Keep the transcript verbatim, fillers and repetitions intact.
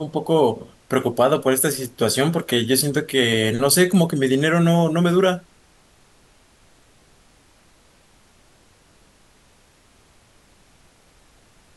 Un poco preocupado por esta situación porque yo siento que, no sé, como que mi dinero no, no me dura.